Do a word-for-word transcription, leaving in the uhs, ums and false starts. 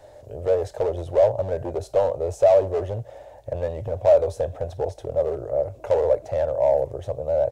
in various colors as well. I'm going to do the stone, the Sally version, and then you can apply those same principles to another uh, color like tan or olive or something like that.